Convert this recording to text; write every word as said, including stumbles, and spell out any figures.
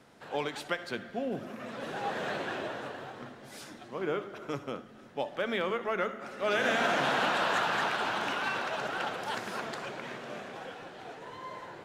All expected. Ooh. Righto. What, bend me over? Righto. Oh, there, there.